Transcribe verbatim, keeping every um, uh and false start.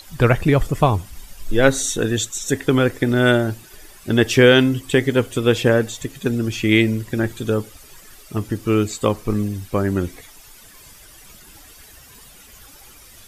directly off the farm? Yes, I just stick the milk in a in a churn, take it up to the shed, stick it in the machine, connect it up, and people stop and buy milk.